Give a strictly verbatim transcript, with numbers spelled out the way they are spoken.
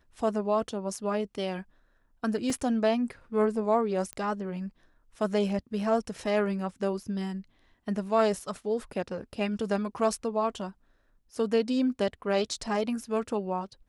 for the water was wide there. On the eastern bank were the warriors gathering, for they had beheld the faring of those men, and the voice of Wolf-Kettle came to them across the water. So they deemed that great tidings were toward.